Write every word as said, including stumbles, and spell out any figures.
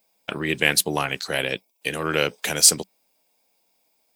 re-advanceable line of credit in order to kind of simplify